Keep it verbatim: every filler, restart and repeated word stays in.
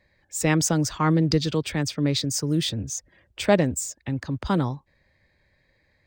Samsung's Harman Digital Transformation Solutions, Tredence, and Compunal.